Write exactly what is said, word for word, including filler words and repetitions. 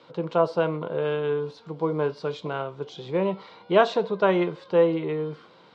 Tymczasem yy, spróbujmy coś na wytrzeźwienie. Ja się tutaj w tej yy,